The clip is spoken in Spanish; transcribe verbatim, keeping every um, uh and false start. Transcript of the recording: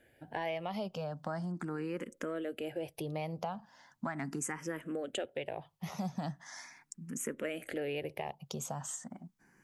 Además de que podés incluir todo lo que es vestimenta, bueno, quizás ya es mucho, pero se puede excluir ca- quizás.